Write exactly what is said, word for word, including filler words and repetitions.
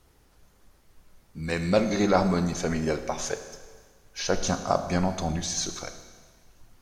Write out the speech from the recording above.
Mais malgré l'harmonie familiale parfaite, chacun a bien entendu ses secrets.